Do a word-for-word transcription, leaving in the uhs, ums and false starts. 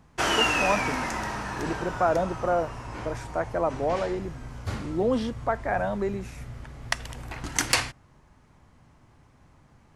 Ontem, ele preparando para para chutar aquela bola, e ele longe pra caramba, eles